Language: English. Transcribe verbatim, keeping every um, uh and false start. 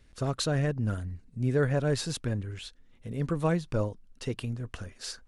Socks I had none, neither had I suspenders, an improvised belt taking their place.